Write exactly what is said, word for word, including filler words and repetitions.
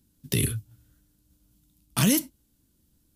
っていう。あれ